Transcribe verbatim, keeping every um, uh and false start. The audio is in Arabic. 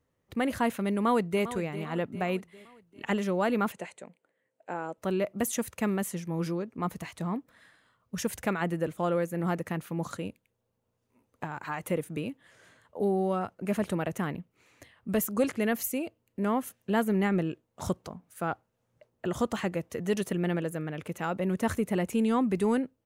ماني خايفة منه، ما وديته يعني على بعيد، على جوالي ما فتحته. آه طلع بس شفت كم مسج موجود ما فتحتهم، وشفت كم عدد الفولورز، إنه هذا كان في مخي آه هعترف به، وقفلته مرة تانية. بس قلت لنفسي نوف لازم نعمل خطة. فالخطة حقت ديجيتال مينيماليزم من الكتاب إنه تاخدي ثلاثين يوم بدون